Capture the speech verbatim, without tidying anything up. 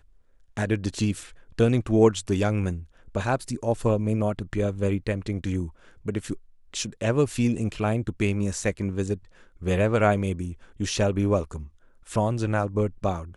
added the chief, turning towards the young man. "Perhaps the offer may not appear very tempting to you, but if you should ever feel inclined to pay me a second visit, wherever I may be, you shall be welcome." Franz and Albert bowed.